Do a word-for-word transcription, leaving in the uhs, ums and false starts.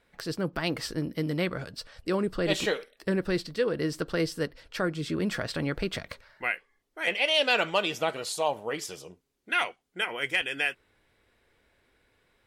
because there's no banks in, in the neighborhoods. The only place, to, the only place to do it is the place that charges you interest on your paycheck. Right. Right. And any amount of money is not going to solve racism. No. No. Again, and that